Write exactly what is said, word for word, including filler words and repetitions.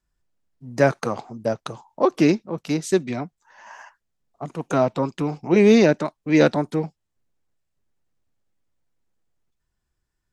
D'accord, d'accord. Ok, ok, c'est bien. En tout cas, à tantôt. Oui, oui, attends, oui, à tantôt.